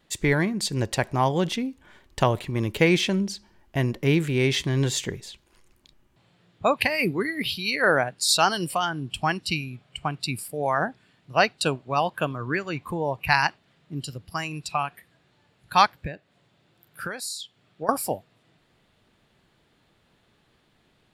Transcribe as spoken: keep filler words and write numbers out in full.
experience in the technology, telecommunications, and aviation industries. Okay, we're here at Sun and Fun twenty twenty-four. I'd like to welcome a really cool cat into the Plane Talk cockpit, Chris Warfel.